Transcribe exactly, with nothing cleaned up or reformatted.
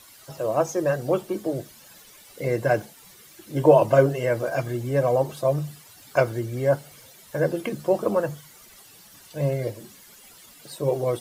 So I say, man, most people uh, did. You got a bounty every, every year, a lump sum every year, and it was good pocket money. Uh, so it was.